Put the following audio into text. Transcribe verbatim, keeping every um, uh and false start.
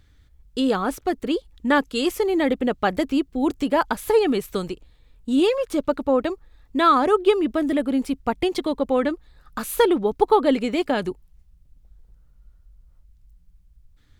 ఈ ఆస్పత్రి నా కేసుని నడిపిన పద్ధతి పూర్తిగా అసహ్యమేస్తోంది. ఏమీ చెప్పకపోవటం, నా ఆరోగ్యం ఇబ్బందుల గురించి పట్టించుకోకపోవటం అస్సలు ఒప్పుకోగలిగేదే కాదు.